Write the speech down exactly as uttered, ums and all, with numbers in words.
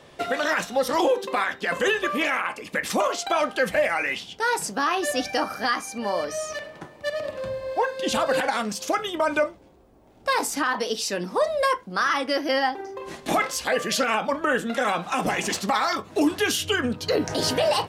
Ich bin Rasmus Rotbart, der wilde Pirat. Ich bin furchtbar und gefährlich. Das weiß ich doch, Rasmus. Und ich habe keine Angst vor niemandem. Das habe ich schon hundertmal gehört. Potz, Haifischram und Möwengram. Aber es ist wahr und es stimmt. Ich will